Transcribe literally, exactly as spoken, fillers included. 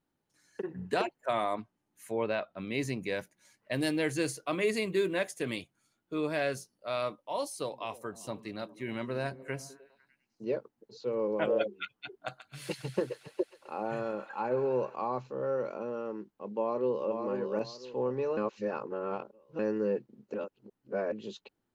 dot com for that amazing gift. And then there's this amazing dude next to me who has uh, also offered something up. Do you remember that, Chris? Yep. So um, uh, I will offer um, a bottle of my Rest formula. Yeah, and that that just